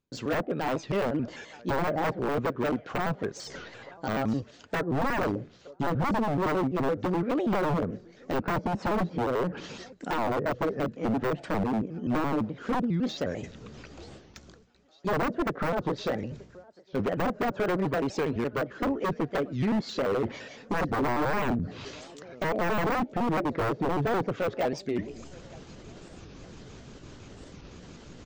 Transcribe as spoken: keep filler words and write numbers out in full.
recognize him, you know, as one of the great prophets. Um, but really, you know, who do we really, you know, do we really know him? And of course, he says here, uh, at the, at, in verse twenty-nine, who do you say? Yeah, that's what the crowds are saying. So that, that, that's what everybody's saying here. But who is it that you say is the Lamb? And, and I like Peter because, you know, he was the first guy to speak.